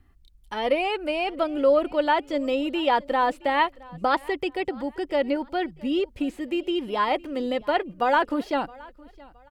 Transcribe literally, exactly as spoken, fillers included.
अरे, में बंगलोर कोला चेन्नई दी यात्रा आस्तै बस्स टिकट बुक करने उप्पर बीह् फीसदी दी रियायत मिलने पर बड़ा खुश आं।